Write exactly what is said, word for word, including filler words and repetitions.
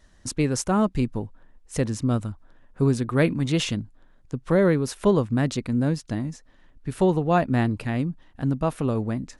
"Must be the Star People," said his mother, who was a great magician. The prairie was full of magic in those days, before the white man came and the buffalo went.